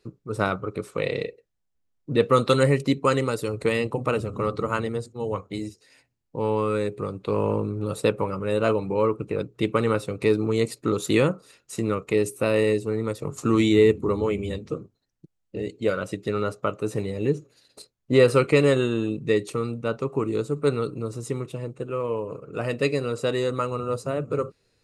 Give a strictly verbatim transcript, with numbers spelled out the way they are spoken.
O sea, porque fue, de pronto no es el tipo de animación que ve en comparación con otros animes como One Piece, o de pronto, no sé, pongámosle Dragon Ball, cualquier tipo de animación que es muy explosiva, sino que esta es una animación fluida y de puro movimiento, eh, y ahora sí tiene unas partes geniales. Y eso que en el, de hecho, un dato curioso, pues no, no sé si mucha gente lo, la gente que no se ha leído el manga no lo sabe, pero